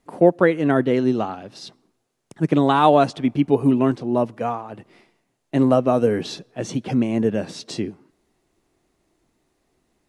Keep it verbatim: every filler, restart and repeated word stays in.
incorporate in our daily lives that can allow us to be people who learn to love God and love others as He commanded us to.